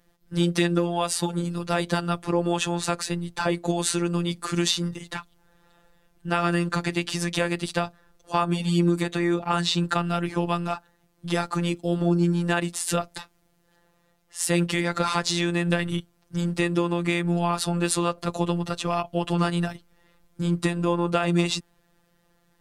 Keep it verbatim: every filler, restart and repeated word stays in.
任天堂はソニーの大胆なプロモーション作戦に対抗するのに苦しんでいた。長年かけて築き上げてきたファミリー向けという安心感のある評判が逆に重荷になりつつあった。せんきゅうひゃくはちじゅうねんだいに任天堂のゲームを遊んで育った子供たちは大人になり、任天堂の代名詞